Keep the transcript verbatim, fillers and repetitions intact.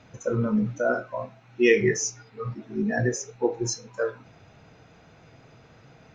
Esta luna aumentada con pliegues longitudinales o presentar